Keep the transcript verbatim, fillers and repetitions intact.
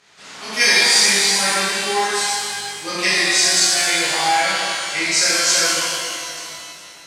Okay, this is Michael Newport, located in Cincinnati, Ohio, eight seven seven